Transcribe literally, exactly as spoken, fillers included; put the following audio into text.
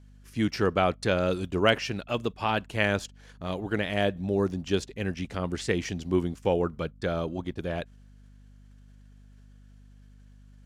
future about uh, the direction of the podcast. Uh, we're going to add more than just energy conversations moving forward, but uh, we'll get to that